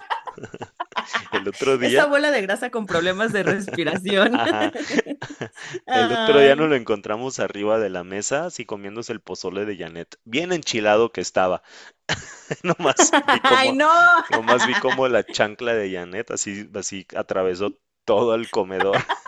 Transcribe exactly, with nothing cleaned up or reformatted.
El otro día... Esa bola de grasa con problemas de respiración. Ajá. El otro día nos Ay, lo encontramos arriba de la mesa, así comiéndose el pozole de Janet. Bien enchilado que estaba. Nomás vi ay, como, no. nomás vi como la chancla de Janet así, así atravesó todo el comedor.